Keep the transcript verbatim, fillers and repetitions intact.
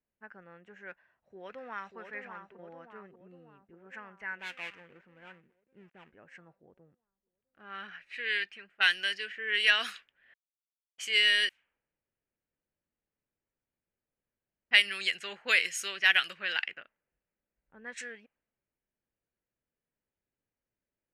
它可能就是活动啊会非常多。就你比如说上加拿大高中，有什么让你印象比较深的活动？啊，是挺烦的，就是要一些开那种演奏会，所有家长都会来的。啊，那是